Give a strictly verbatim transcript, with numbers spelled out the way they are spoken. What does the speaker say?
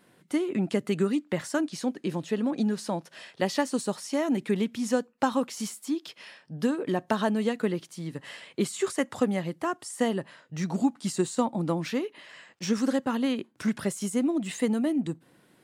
une catégorie de personnes qui sont éventuellement innocentes. La chasse aux sorcières n'est que l'épisode paroxystique de la paranoïa collective. Et sur cette première étape, celle du groupe qui se sent en danger, je voudrais parler plus précisément du phénomène de